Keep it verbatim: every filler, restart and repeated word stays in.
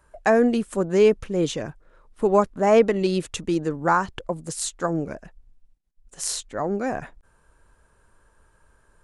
only for their pleasure, for what they believe to be the right of the stronger. The stronger?